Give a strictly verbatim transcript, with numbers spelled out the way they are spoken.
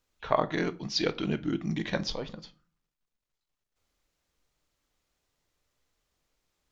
karge und sehr dünne Böden gekennzeichnet.